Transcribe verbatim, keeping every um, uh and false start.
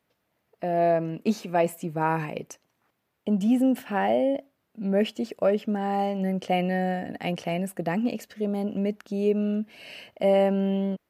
ähm, ich weiß die Wahrheit. In diesem Fall möchte ich euch mal eine kleine, ein kleines Gedankenexperiment mitgeben. Ähm,